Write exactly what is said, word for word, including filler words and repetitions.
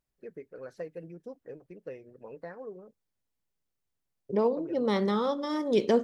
cái việc là xây kênh YouTube để mà kiếm tiền quảng cáo luôn á. Đúng, nhưng mà nó nó nhiều đôi